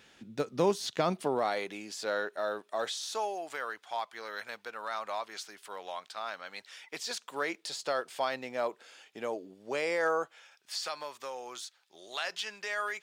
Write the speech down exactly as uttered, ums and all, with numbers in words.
Th- those skunk varieties are, are are so very popular and have been around obviously for a long time. I mean, it's just great to start finding out, you know, where some of those legendary